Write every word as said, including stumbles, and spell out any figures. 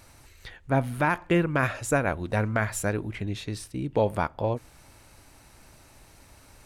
و وقر محضره، در محضر او که نشستی با وقار